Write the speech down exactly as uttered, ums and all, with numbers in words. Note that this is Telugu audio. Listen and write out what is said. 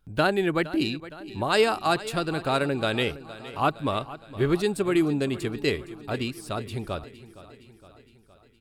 దానిని బట్టి మాయా ఆఛ్ఛాదన కారణంగానే ఆత్మ విభజించబడి ఉందని చెబితే అది సాధ్యం కాదు.